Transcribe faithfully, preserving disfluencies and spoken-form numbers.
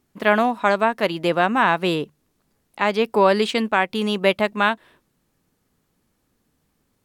નિયંત્રણો હળવા કરી દેવામાં આવે. આજે કોએલિશન પાર્ટીની બેઠકમાં